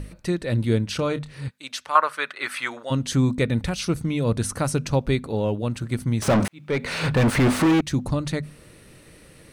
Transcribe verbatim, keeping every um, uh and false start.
and you enjoyed each part of it. If you want to get in touch with me or discuss a topic or want to give me some feedback, then feel free to contact